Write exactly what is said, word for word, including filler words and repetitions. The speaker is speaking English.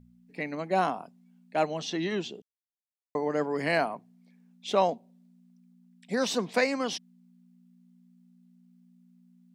the kingdom of God. God wants to use it for whatever we have. So here's some famous